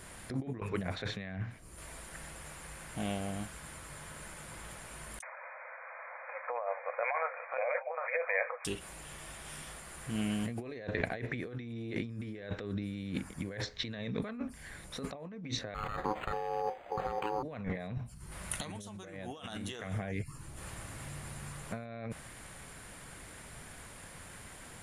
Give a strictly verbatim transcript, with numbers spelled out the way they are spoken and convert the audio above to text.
itu gue belum punya aksesnya. Hmm. Itu apa? Emang soalnya gue lihat ya sih. Hmm. Yang gue lihat ya I P O di India atau di U S Cina itu kan setahunnya bisa ribuan kan? Emang sampai ribuan anjir? Shanghai. Uh,